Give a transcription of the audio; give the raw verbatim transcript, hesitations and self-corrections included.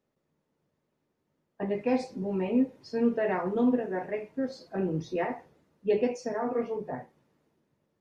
En aquest moment s'anotarà el nombre de rectes anunciat i aquest serà el resultat.